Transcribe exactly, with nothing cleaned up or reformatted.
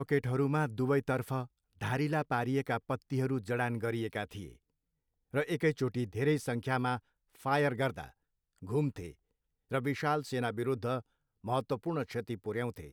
रकेटहरूमा दुवैतर्फ धारिला पारिएका पत्तीहरू जडान गरिएका थिए र एकैचोटि धेरै सङ्ख्यामा फायर गर्दा घुम्थे र विशाल सेनाविरुद्ध महत्त्वपूर्ण क्षति पुऱ्याउँथे।